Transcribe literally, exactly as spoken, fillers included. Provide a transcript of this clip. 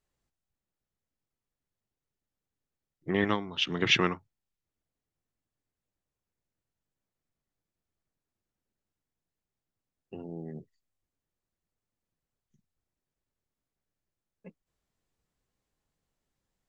مين هم عشان ما اجيبش منهم؟ مم.